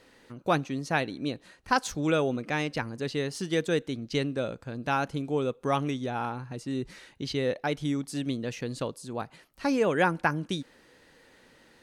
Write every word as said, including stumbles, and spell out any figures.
冠军赛里面，他除了我们刚才讲的这些世界最顶尖的，可能大家听过的 Brownlee 啊，还是一些 I T U 知名的选手之外，他也有让当地